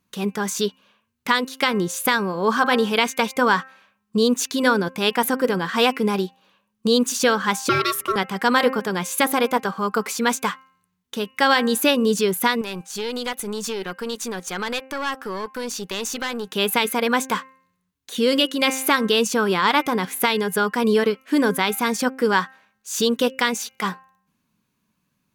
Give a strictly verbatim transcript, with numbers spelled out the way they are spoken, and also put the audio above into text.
検討し、短期間に資産を大幅に減らした人は認知機能の低下速度が速くなり、認知症発症リスクが高まることが示唆されたと報告しました。結果はにせんにじゅうさんねんじゅうにがつにじゅうろくにちのジャマネットワークオープン誌電子版に掲載されました。急激な資産減少や新たな負債の増加による負の財産ショックは心血管疾患、